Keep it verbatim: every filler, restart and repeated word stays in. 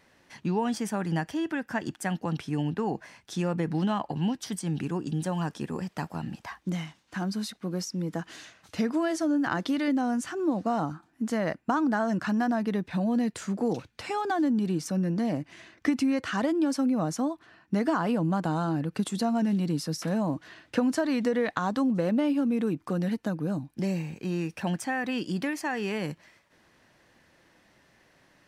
유원시설이나 케이블카 입장권 비용도 기업의 문화 업무 추진비로 인정하기로 했다고 합니다. 네, 다음 소식 보겠습니다. 대구에서는 아기를 낳은 산모가 이제 막 낳은 갓난아기를 병원에 두고 퇴원하는 일이 있었는데 그 뒤에 다른 여성이 와서 내가 아이 엄마다 이렇게 주장하는 일이 있었어요. 경찰이 이들을 아동 매매 혐의로 입건을 했다고요? 네, 이 경찰이 이들 사이에